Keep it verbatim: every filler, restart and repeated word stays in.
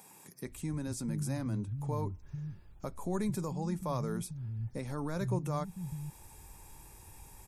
Ecumenism Examined, quote, according to the Holy Fathers, a heretical doctrine